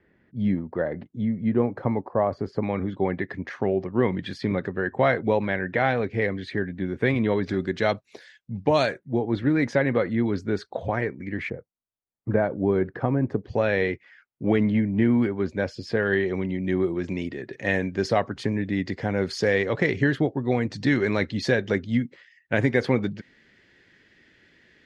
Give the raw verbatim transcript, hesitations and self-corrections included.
you, Greg. You you don't come across as someone who's going to control the room. You just seem like a very quiet, well-mannered guy. Like, hey, I'm just here to do the thing, and you always do a good job. But what was really exciting about you was this quiet leadership that would come into play when you knew it was necessary and when you knew it was needed. And this opportunity to kind of say, okay, here's what we're going to do. And like you said, like you, and I think that's one of the